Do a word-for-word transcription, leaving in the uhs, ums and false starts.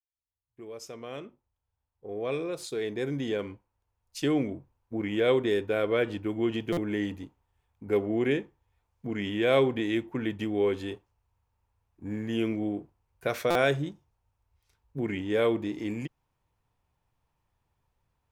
dow asaman walla so e nder ndiyam cewngu ɓuri yawde e dabaji dogoji dow leydi. Gabure ɓuri yawde e kulle diwoje. Lingu kafahi ɓuri yawde e li